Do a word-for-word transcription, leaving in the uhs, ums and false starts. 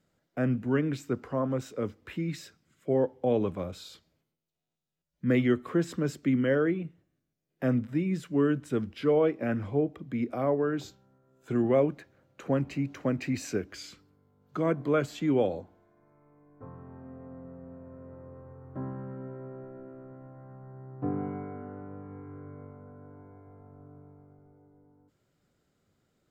and brings the promise of peace for all of us. May your Christmas be merry, and these words of joy and hope be ours throughout twenty twenty-six. God bless you all.